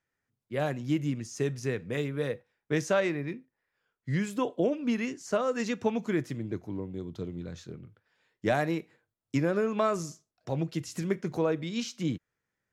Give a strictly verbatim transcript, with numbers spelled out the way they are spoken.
Yani yediğimiz sebze, meyve vesairenin yüzde on biri sadece pamuk üretiminde kullanılıyor bu tarım ilaçlarının. Yani inanılmaz, pamuk yetiştirmek de kolay bir iş değil.